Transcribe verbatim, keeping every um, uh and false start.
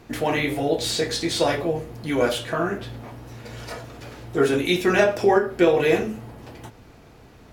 twenty volts, sixty cycle U S current. There's an Ethernet port built in.